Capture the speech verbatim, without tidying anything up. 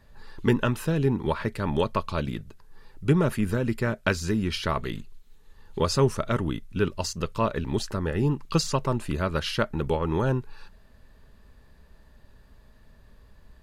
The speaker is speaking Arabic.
من أمثال وحكم وتقاليد، بما في ذلك الزي الشعبي. وسوف أروي للأصدقاء المستمعين قصة في هذا الشأن بعنوان